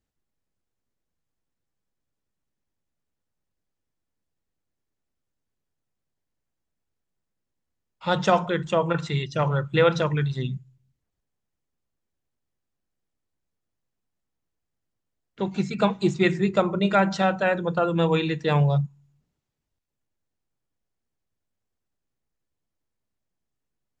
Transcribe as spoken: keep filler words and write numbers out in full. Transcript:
हाँ chocolate, chocolate चाहिए, chocolate flavour, chocolate ही चाहिए। तो किसी कम स्पेसिफिक कंपनी का अच्छा आता है तो बता दो, मैं वही लेते आऊंगा।